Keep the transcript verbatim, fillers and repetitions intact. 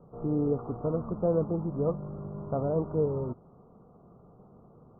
Si escucharon, escucharon al principio, sabrán que